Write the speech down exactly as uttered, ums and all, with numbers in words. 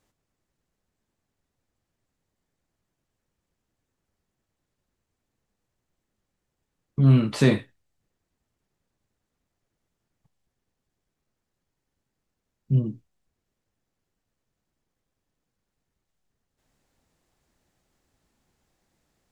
Mm, sí. Mm,